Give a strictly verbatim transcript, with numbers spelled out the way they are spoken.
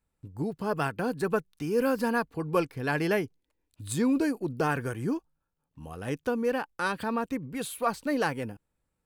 गुफाबाट जब तेह्रजना फुटबल खेलाडीलाई जिउँदै उद्धार गरियो, मलाई त मेरा आँखामाथि विश्वास नै लागेन।